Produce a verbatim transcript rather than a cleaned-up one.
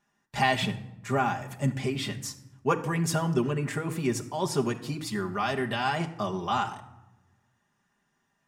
Passion, drive, and patience. What brings home the winning trophy is also what keeps your ride or die alive.